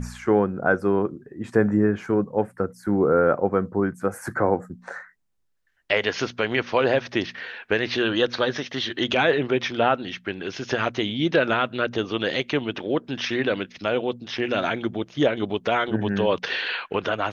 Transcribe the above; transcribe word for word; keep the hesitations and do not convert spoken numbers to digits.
Schon, also ich tendiere schon oft dazu, äh, auf Impuls was zu kaufen. Ey, das ist bei mir voll heftig. Wenn ich, äh, jetzt weiß ich nicht, egal in welchem Laden ich bin, es ist ja, hat ja jeder Laden hat ja so eine Ecke mit roten Schildern, mit knallroten Schildern, Angebot hier, Angebot da, Angebot Mhm. dort. Und dann